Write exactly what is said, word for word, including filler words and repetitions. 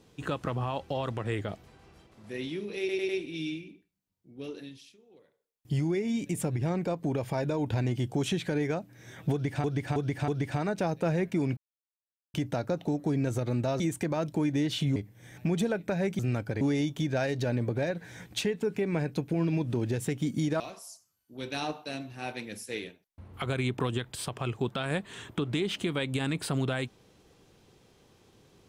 का प्रभाव और बढ़ेगा। The U A E will ensure UAE इस अभियान का पूरा फायदा उठाने की कोशिश करेगा। वो दिखा वो दिखा वो दिखा वो दिखाना चाहता है कि उनकी ताकत को कोई नजरअंदाज इसके बाद कोई देश यू मुझे लगता है कि न करे। यूएई की राय जाने बगैर क्षेत्र के महत्वपूर्ण मुद्दों जैसे कि ईरान, अगर ये प्रोजेक्ट सफल होता है तो देश के वैज्ञानिक समुदाय